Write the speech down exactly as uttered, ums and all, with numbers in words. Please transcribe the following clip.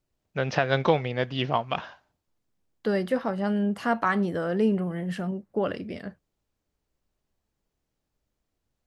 能产生共鸣的地方吧。对，就好像他把你的另一种人生过了一遍。